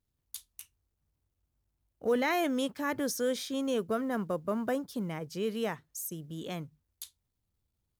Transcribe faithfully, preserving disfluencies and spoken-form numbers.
Olayemi Cardoso shi ne gwamnan Babban bankin Najeriya (C B N).